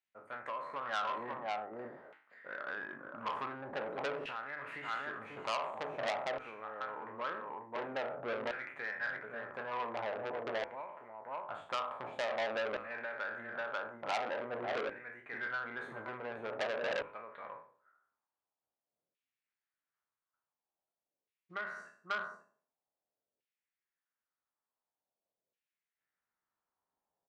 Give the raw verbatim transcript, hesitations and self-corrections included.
فانت اصلا يعني ايه يعني ايه المفروض ان انت بتخش عليها مفيش مش هتعرف تخش على حد اونلاين الا ببرنامج تاني تاني هو اللي هيربط مع بعض مع بعض عشان تعرف تخش على اللعبه. هي اللعبه دي اللعبه دي الالعاب القديمه دي القديمه دي كده برنامج اللي اسمه جيم رينجر تعرف. بس بس